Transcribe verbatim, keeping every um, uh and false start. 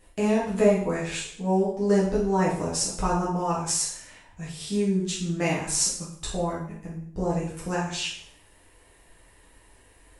and vanquished, rolled limp and lifeless upon the moss, a huge mass of torn and bloody flesh.